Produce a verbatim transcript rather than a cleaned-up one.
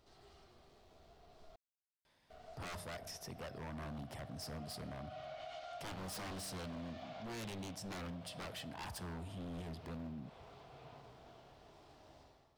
Perfect to get the one on Kevin Saunderson on. Kevin Saunderson really needs no introduction at all. He has been